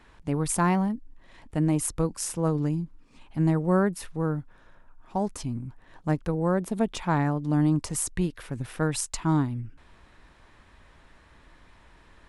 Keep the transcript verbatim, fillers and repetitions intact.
They were silent, then they spoke slowly, and their words were halting, like the words of a child learning to speak for the first time.